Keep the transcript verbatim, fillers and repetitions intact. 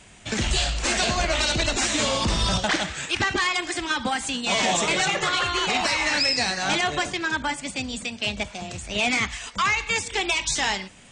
Ikaw mo naman malapit ang video. Ipapaalam ko sa mga bossing yan. Oh, hello po kaibigan. Hintayin namin yan. Hello po sa mga boss ko sa Nissan Current Affairs. Ayan na. Artist Connection.